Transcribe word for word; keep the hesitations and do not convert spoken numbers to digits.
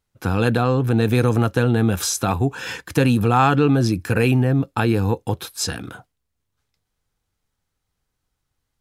hledal v nevyrovnatelném vztahu, který vládl mezi Cranem a jeho otcem.